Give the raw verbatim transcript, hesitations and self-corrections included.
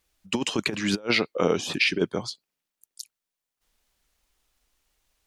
d'autres cas d'usage euh, chez Vapers.